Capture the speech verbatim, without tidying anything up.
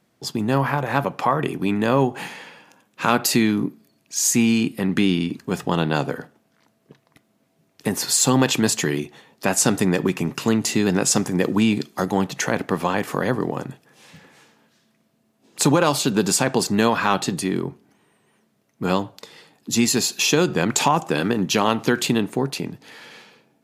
We know how to have a party. We know how to see and be with one another. And so, so much mystery, that's something that we can cling to, and that's something that we are going to try to provide for everyone. So what else should the disciples know how to do? Well, Jesus showed them, taught them in John thirteen and fourteen.